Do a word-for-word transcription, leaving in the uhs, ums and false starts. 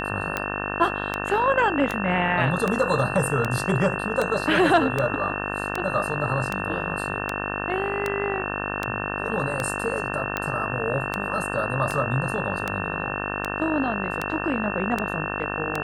その日が。あ、そうなんですね。もちろん見たことはないですけど、自分で決めたかは知らないですけど、リアルは。なんかそんな話にいただきますし。えー、でもね、ステージだったらもう多く見ますからね。まあそれはみんなそうかもしれないけども。そうなんですよ。特になんか稲葉さんってこう、